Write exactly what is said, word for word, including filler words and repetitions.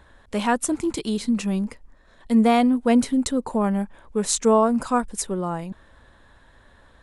They had something to eat and drink, and then went into a corner where straw and carpets were lying.